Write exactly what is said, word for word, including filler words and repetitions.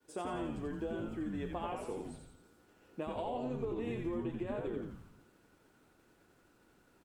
signs were done through the apostles. Now all who believed were together